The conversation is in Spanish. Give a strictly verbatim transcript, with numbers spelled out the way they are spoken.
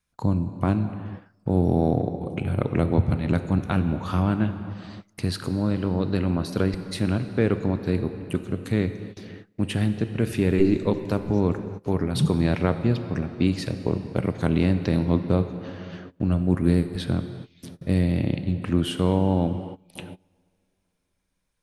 con pan o la, la aguapanela con almojábana, que es como de lo, de lo más tradicional, pero como te digo, yo creo que mucha gente prefiere y opta por, por las comidas rápidas, por la pizza, por un perro caliente, un hot dog, una hamburguesa, eh, incluso